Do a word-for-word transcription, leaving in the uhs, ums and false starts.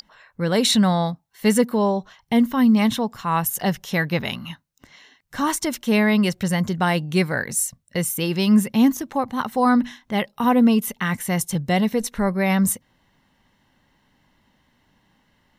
relational, physical, and financial costs of caregiving. Cost of Caring is presented by Givers, a savings and support platform that automates access to benefits programs.